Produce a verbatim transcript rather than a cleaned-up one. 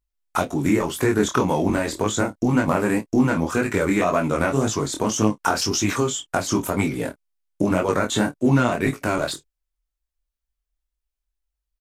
Acudí a ustedes como una esposa, una madre, una mujer que había abandonado a su esposo, a sus hijos, a su familia. Una borracha, una adicta a las